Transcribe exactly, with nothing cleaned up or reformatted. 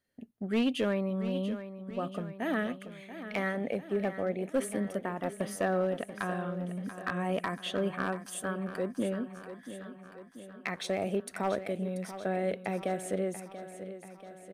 rejoining me, welcome back. And if you have already listened to that episode, um, I actually have some good news. Actually, I hate to call it good news, but I guess it is